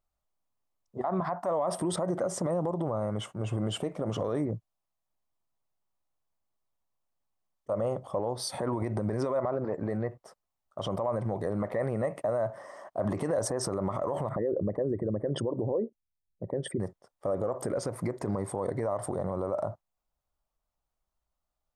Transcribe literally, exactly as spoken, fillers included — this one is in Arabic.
يا عم حتى لو عايز فلوس عادي تقسم علينا برضو، ما مش مش مش فكره، مش قضيه. تمام خلاص، حلو جدا. بالنسبه بقى يا معلم لل- للنت، عشان طبعا المج- المكان هناك، انا قبل كده اساسا لما رحنا حاجات مكان زي كده ما كانش برضو هاي، ما كانش فيه نت، فانا جربت للاسف جبت الماي فاي، اكيد عارفه يعني ولا لا؟